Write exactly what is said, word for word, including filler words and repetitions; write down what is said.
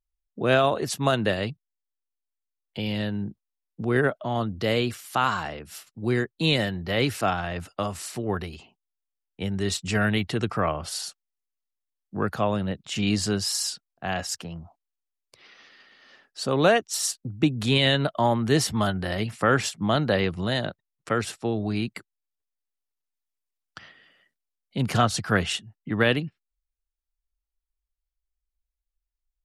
Well, it's Monday, and we're on day five. We're in day five of forty in this journey to the cross. We're calling it Jesus Asking. So let's begin on this Monday, first Monday of Lent, first full week, in consecration. You ready?